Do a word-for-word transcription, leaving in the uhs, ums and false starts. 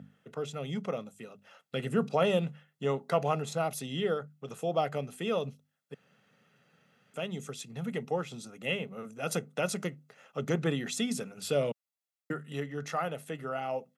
the personnel you put on the field. Like if you're playing, you know, a couple hundred snaps a year with a fullback on the field, they defend you for significant portions of the game. That's a that's a good a good bit of your season, and so you're you're trying to figure out